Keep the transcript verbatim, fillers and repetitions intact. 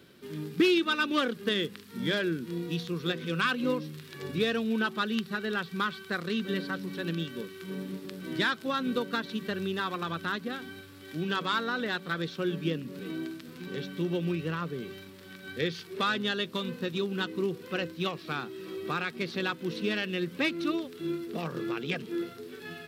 ¡Viva la muerte! Y él y sus legionarios dieron una paliza de las más terribles a sus enemigos. Ya cuando casi terminaba la batalla, una bala le atravesó el vientre. Estuvo muy grave. España le concedió una cruz preciosa para que se la pusiera en el pecho por valiente.